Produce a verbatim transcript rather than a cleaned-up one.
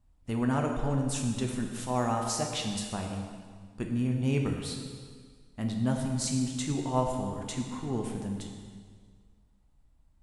They were not opponents from different far-off sections fighting, but near neighbors, and nothing seemed too awful or too cruel for them to